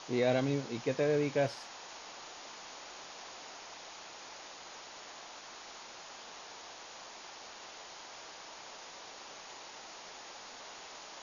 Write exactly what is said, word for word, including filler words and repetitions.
Y ahora mismo, ¿y qué te dedicas?